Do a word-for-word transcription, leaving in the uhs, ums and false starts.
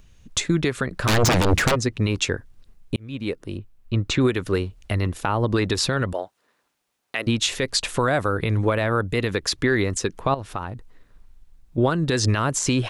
Two different kinds of intrinsic nature, immediately, intuitively, and infallibly discernible, and each fixed forever in whatever bit of experience it qualified. One does not see